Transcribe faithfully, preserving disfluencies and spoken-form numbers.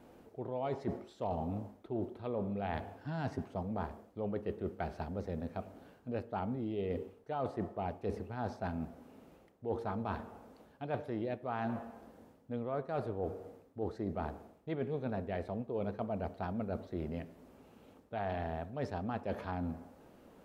หนึ่งร้อยสิบสองถูกถล่มแหลกห้าสิบสองบาทลงไป เจ็ดจุดแปดสามเปอร์เซ็นต์ นะครับอันดับสาม อี เอ เก้าสิบบาทเจ็ดสิบห้าสตางค์บวกสามบาทอันดับสี่ Advance หนึ่งร้อยเก้าสิบหกบวกสี่บาทนี่เป็นหุ้นขนาดใหญ่สองตัวนะครับอันดับสามอันดับสี่เนี่ยแต่ไม่สามารถจะคาน